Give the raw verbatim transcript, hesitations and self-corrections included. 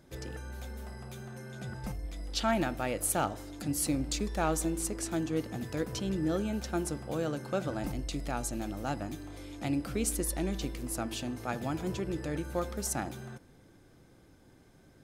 China by itself consumed two thousand six hundred thirteen million tons of oil equivalent in two thousand eleven and increased its energy consumption by one hundred thirty-four percent.